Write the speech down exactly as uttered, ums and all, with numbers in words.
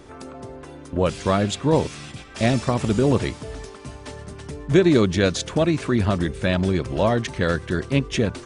What drives growth and profitability? Videojet's twenty-three hundred family of large character inkjet